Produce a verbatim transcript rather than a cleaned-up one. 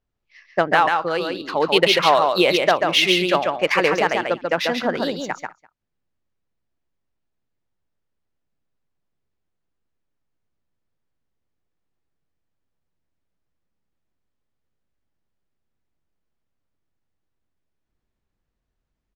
等到可以投递的时候，也等于是一种给他留下了一个比较深刻的印象。